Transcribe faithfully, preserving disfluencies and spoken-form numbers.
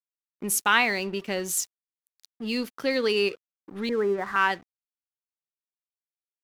inspiring because you've clearly really had